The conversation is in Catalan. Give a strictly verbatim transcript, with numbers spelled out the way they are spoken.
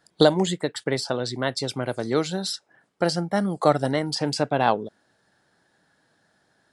La música expressa les imatges meravelloses, presentant un cor de nen sense paraules.